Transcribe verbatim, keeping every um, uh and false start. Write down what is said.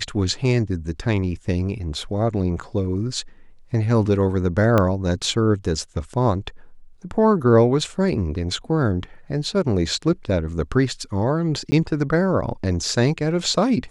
was handed the tiny thing in swaddling clothes and held it over the barrel that served as the font, the poor girl was frightened and squirmed, and suddenly slipped out of the priest's arms into the barrel and sank out of sight.